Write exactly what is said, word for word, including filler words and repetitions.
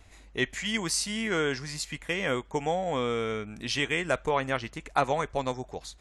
Et puis aussi, euh, je vous expliquerai euh, comment euh, gérer l'apport énergétique avant et pendant vos courses.